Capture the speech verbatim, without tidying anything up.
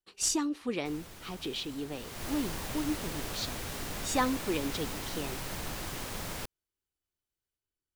湘夫人还只是一位未婚的女生。湘夫人这一天